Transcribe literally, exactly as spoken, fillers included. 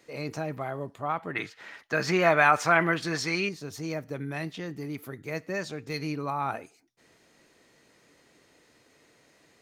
Antiviral properties. Does he have Alzheimer's disease? Does he have dementia? Did he forget this or did he lie?